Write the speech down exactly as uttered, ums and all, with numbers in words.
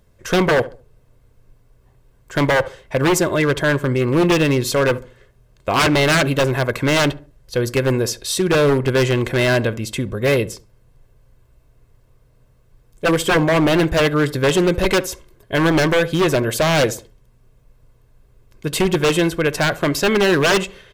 Trimble. Trimble had recently returned from being wounded, and he's sort of the odd man out. He doesn't have a command, so he's given this pseudo-division command of these two brigades. There were still more men in Pettigrew's division than Pickett's, and remember, he is undersized. The two divisions would attack from Seminary Ridge